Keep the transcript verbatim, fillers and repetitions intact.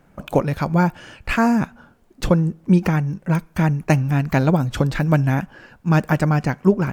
กฎเลยครับว่าถ้าชนมีการรักกันแต่งงานกันระหว่างชนชั้นวรรณะมาอาจจะมาจากลูกหลาน